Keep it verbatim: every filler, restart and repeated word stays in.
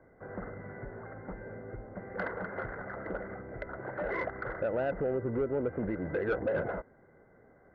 That last one was a good one. This one's even bigger, man.